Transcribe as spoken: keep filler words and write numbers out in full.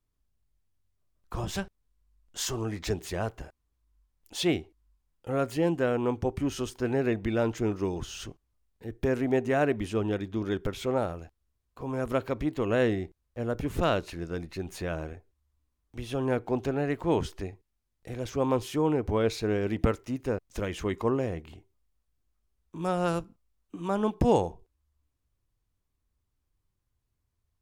Cosa? Sono licenziata? Sì, l'azienda non può più sostenere il bilancio in rosso e per rimediare bisogna ridurre il personale. Come avrà capito lei, è la più facile da licenziare. Bisogna contenere i costi e la sua mansione può essere ripartita tra i suoi colleghi. Ma... ma non può.